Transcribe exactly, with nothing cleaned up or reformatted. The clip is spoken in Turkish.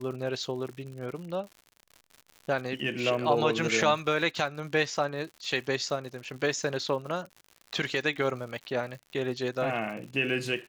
olur neresi olur bilmiyorum da. Yani İrlanda amacım şu yani. An böyle kendimi beş saniye şey beş saniye demişim beş sene sonra Türkiye'de görmemek yani geleceğe dair. Ha, gelecek